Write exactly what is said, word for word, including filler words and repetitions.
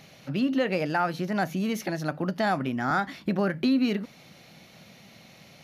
வீட்டில் இருக்க எல்லா விஷயத்தையும் நான் சீரிஸ் கனெக்ஷனில் கொடுத்தேன் அப்படின்னா, இப்போ ஒரு டிவி இருக்கு.